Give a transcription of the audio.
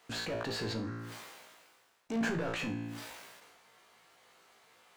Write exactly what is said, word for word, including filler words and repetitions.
skepticism. Introduction.